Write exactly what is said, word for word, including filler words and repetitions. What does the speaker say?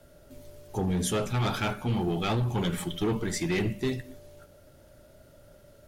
Comenzó a trabajar como abogado con el futuro presidente